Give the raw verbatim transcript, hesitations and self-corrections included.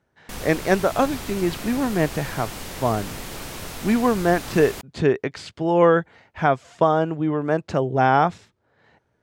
And and the other thing is we were meant to have fun. We were meant to to explore, have fun, we were meant to laugh,